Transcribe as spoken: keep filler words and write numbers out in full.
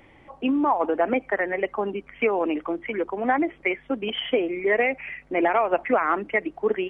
in modo da mettere nelle condizioni il Consiglio Comunale stesso di scegliere nella rosa più ampia di curriculum